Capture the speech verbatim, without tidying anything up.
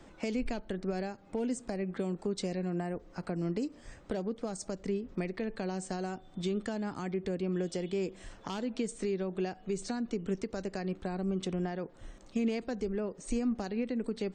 Helicopter ద్వారా police parade గ్రౌండ్కు చేరనున్నారు. అక్కడి నుండి ప్రభుత్వ ఆసుపత్రి, మెడికల్ కళాశాల, జింకానా ఆడిటోరియంలో జరిగే ఆరోగ్యశ్రీ రోగుల విశ్రాంతి భృతి పథకాన్ని ప్రారంభించనున్నారు. ఈ నేపథ్యంలో సీఎం పర్యటనకు